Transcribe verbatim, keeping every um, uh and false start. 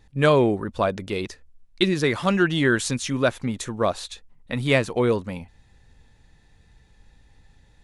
"No," replied the gate. "It is a hundred years since you left me to rust, and he has oiled me."